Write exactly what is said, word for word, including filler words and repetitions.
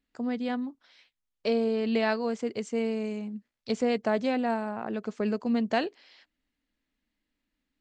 ¿cómo diríamos? Eh, le hago ese, ese, ese detalle a, la, a lo que fue el documental.